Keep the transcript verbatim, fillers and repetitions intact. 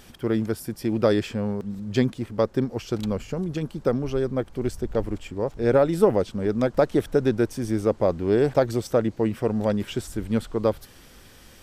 które inwestycje udaje się dzięki chyba tym oszczędnościom i dzięki temu, że jednak turystyka wróciła, realizować. No jednak takie wtedy decyzje zapadły, tak zostali poinformowani wszyscy wnioskodawcy.